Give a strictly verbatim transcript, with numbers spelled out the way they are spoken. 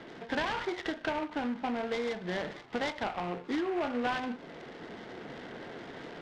De tragiske kanten van de leafde sprekke al iuwenlang